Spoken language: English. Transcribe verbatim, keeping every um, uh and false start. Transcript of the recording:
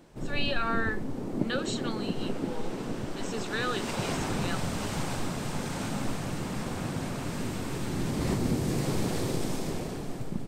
Three are notionally equal. This is rarely the case in reality.